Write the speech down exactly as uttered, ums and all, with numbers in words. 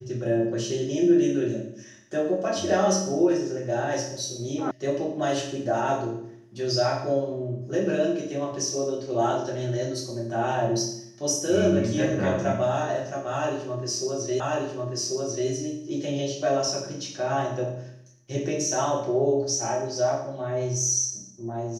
preto e branco. Achei lindo, lindo, lindo. Então, compartilhar umas coisas legais, consumir, ter um pouco mais de cuidado de usar com... Lembrando que tem uma pessoa do outro lado também lendo os comentários, postando aqui que é trabalho, é trabalho de uma pessoa às vezes, de uma pessoa às vezes e, e tem gente que vai lá só criticar, então repensar um pouco, sabe? Usar com mais, mais